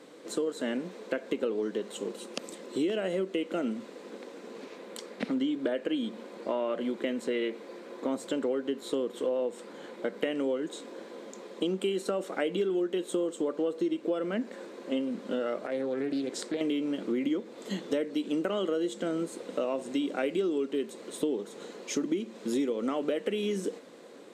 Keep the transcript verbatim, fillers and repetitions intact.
source and practical voltage source. Here I have taken the battery, or you can say constant voltage source of uh, ten volts. In case of ideal voltage source, what was the requirement? In uh, I have already explained in video that the internal resistance of the ideal voltage source should be zero. Now battery is